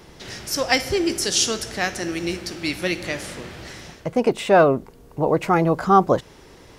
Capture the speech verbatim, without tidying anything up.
So I think it's a shortcut and we need to be very careful. I think it showed what we're trying to accomplish.